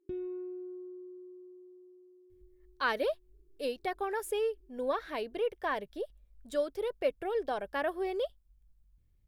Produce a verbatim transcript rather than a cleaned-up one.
ଆରେ, ଏଇଟା କ'ଣ ସେଇ ନୂଆ ହାଇବ୍ରିଡ୍ କାର୍ କି, ଯୋଉଥିରେ ପେଟ୍ରୋଲ୍ ଦରକାର ହୁଏନି?